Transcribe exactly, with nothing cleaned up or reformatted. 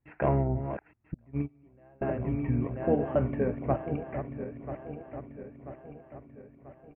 jusqu'en Hunter,